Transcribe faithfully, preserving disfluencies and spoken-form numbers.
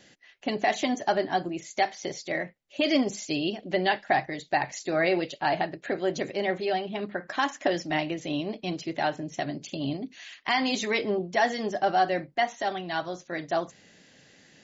Confessions of an Ugly Stepsister, Hidden Sea, the Nutcracker's backstory, which I had the privilege of interviewing him for Costco's magazine in two thousand seventeen. And he's written dozens of other best-selling novels for adults